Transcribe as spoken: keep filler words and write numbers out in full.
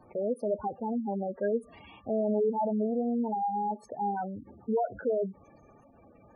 for the part-time homemakers, and we had a meeting and I asked um, what could